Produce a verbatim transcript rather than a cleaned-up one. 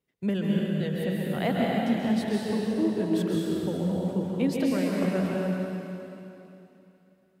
mellem femten og atten, de er stødt på uønsket porno på Instagram.